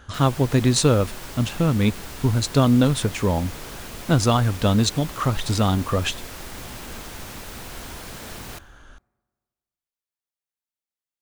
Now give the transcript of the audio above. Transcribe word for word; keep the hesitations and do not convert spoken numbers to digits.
have what they deserve, and Hermie, who has done no such wrong as I have done, is not crushed as I am crushed.